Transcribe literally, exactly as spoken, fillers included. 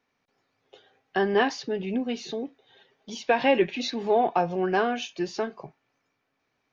Un asthme du nourrisson disparaît le plus souvent avant l'âge de cinq ans.